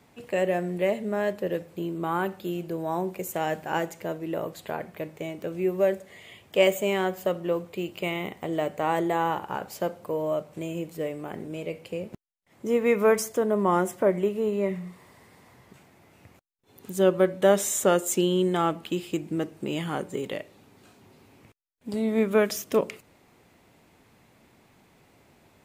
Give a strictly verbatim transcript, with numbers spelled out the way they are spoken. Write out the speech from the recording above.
करम रहमत और अपनी माँ की दुआओं के साथ आज का व्लॉग स्टार्ट करते हैं। तो व्यूवर्स, कैसे हैं आप सब लोग? ठीक हैं? अल्लाह ताला आप सबको अपने हिफ्ज़ ईमान में रखे। जी व्यूवर्स, तो नमाज पढ़ ली गई है। ज़बरदस्त सा सीन आपकी खिदमत में हाजिर है। जी व्यूवर्स, तो